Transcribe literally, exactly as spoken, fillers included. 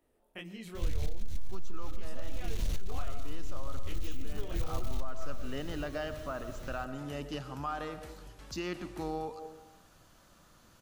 And he's really old. कुछ लोग कह रहे हैं कि फेस और फिंगरप्रिंट अब व्हाट्सएप लेने लगा है, पर इस तरह नहीं है कि हमारे चैट को